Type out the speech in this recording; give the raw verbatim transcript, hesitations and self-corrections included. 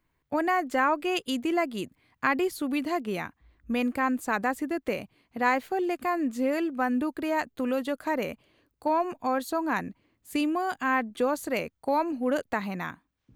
ᱚᱱᱟ ᱡᱟᱣᱜᱮ ᱤᱫᱤ ᱞᱟᱹᱜᱤᱫ ᱟᱹᱰᱤ ᱥᱩᱵᱤᱫᱷ ᱜᱮᱭᱟ, ᱢᱮᱱᱠᱷᱟᱱ ᱥᱟᱫᱟᱥᱤᱫᱟᱹ ᱛᱮ ᱨᱟᱭᱯᱷᱚᱞ ᱞᱮᱠᱟᱱ ᱡᱷᱟᱹᱞ ᱵᱟᱹᱫᱩᱠ ᱨᱮᱭᱟᱜ ᱛᱩᱞᱟᱹᱡᱚᱠᱷᱟ ᱨᱮ ᱠᱚᱢ ᱚᱨᱥᱚᱝᱟᱱ ᱥᱤᱢᱟᱹ ᱟᱨ ᱡᱚᱥ ᱨᱮ ᱠᱚᱢ ᱦᱩᱲᱟᱹᱜ ᱛᱟᱦᱮᱱᱟ ᱾